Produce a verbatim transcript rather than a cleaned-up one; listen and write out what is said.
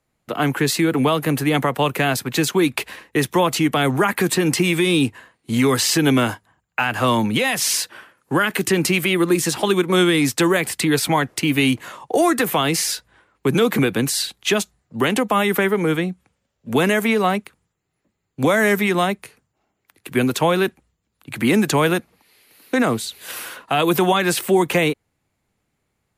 I'm Chris Hewitt and welcome to the Empire Podcast, which this week is brought to you by Rakuten T V, your cinema at home. Yes, Rakuten T V releases Hollywood movies direct to your smart T V or device with no commitments. Just rent or buy your favourite movie whenever you like, wherever you like. You could be on the toilet, you could be in the toilet, who knows. Uh, with the widest four K